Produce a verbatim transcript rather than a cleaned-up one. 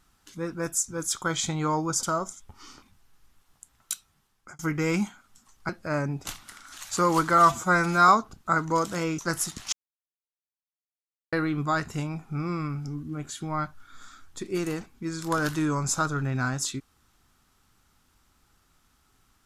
That, that's that's a question you always have every day, and so we're gonna find out. I bought a that's a very inviting. Mmm, makes me want to eat it. This is what I do on Saturday nights.